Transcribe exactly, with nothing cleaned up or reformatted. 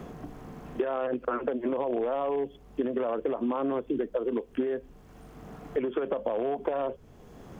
Ya entran también los abogados, tienen que lavarse las manos, desinfectarse los pies, el uso de tapabocas,